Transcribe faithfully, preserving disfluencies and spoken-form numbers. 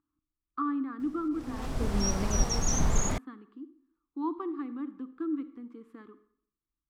ఆయన అణుబాంబు తయారు చేసిన ఓపెన్హైమర్ దుఃఖం వ్యక్తం చేశారు.